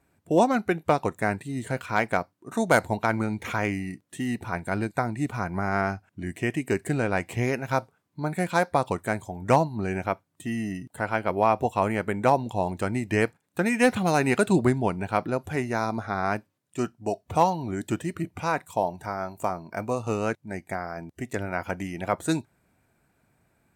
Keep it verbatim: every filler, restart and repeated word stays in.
ผมว่ามันเป็นปรากฏการณ์ที่คล้ายๆกับรูปแบบของการเมืองไทยที่ผ่านการเลือกตั้งที่ผ่านมาหรือเคสที่เกิดขึ้นหลายๆเคสนะครับมันคล้ายๆปรากฏการณ์ของด้อมเลยนะครับที่คล้ายๆกับว่าพวกเขาเนี่ยเป็นด้อมของจอห์นนี่เดฟจอห์นนี่เดฟทำอะไรเนี่ยก็ถูกไปหมดนะครับแล้วพยายามหาจุดบกพร่องหรือจุดที่ผิดพลาดของทางฝั่งแอมเบอร์เฮิร์ดในการพิจารณาคดีนะครับซึ่ง